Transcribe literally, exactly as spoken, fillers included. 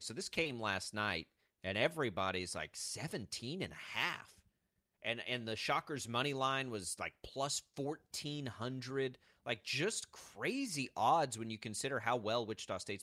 So this came last night, and everybody's like seventeen and a half. And and the Shockers money line was like plus fourteen hundred. Like just crazy odds when you consider how well Wichita State's